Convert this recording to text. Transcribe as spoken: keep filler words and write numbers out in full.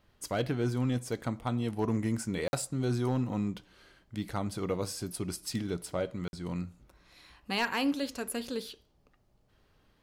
zweite Version jetzt der Kampagne. Worum ging es in der ersten Version und wie kam es, oder was ist jetzt so das Ziel der zweiten Version? Naja, eigentlich tatsächlich